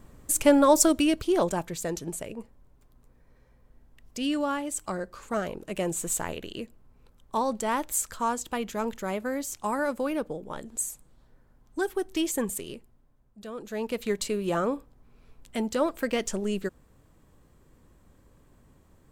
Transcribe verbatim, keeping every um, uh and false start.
This can also be appealed after sentencing. D U Is are a crime against society. All deaths caused by drunk drivers are avoidable ones. Live with decency. Don't drink if you're too young. And don't forget to leave your